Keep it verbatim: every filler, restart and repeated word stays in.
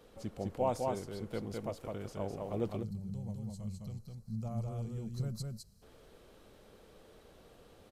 pompoase, suntem în spatele sau alături de Moldova, vrem să ajutăm, dar eu cred